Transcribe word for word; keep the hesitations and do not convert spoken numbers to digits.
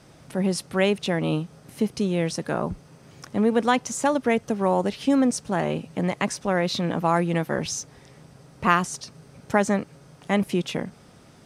for his brave journey fifty years ago, and we would like to celebrate the role that humans play in the exploration of our universe, past, present, and future.